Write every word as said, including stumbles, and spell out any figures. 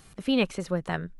The Phoenix is with them.